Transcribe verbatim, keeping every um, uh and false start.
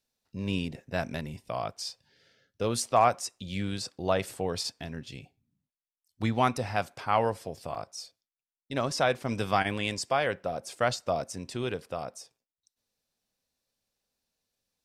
need that many thoughts. Those thoughts use life force energy. We want to have powerful thoughts, you know, aside from divinely inspired thoughts, fresh thoughts, intuitive thoughts.